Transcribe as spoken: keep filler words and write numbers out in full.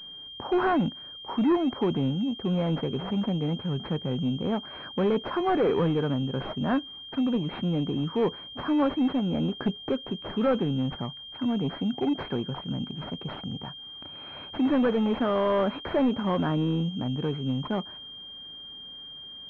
포항, 구룡포 등 동해안 지역에서 생산되는 겨울철 별미인데요. 원래 청어를 원료로 만들었으나 천구백육십 년대 이후 청어 생산량이 급격히 줄어들면서 청어 대신 꽁치로 이것을 만들기 시작했습니다. 생산 과정에서 핵산이 더 많이 만들어지면서